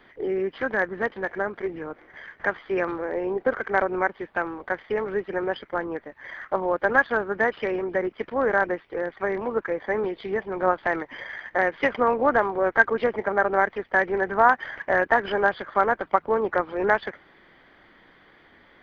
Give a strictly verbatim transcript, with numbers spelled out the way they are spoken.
И чудо обязательно к нам придет, ко всем, и не только к народным артистам, ко всем жителям нашей планеты. Вот. А наша задача им дарить тепло и радость своей музыкой, своими чудесными голосами. Всех с Новым годом, как участников народного артиста один и два, также наших фанатов, поклонников и наших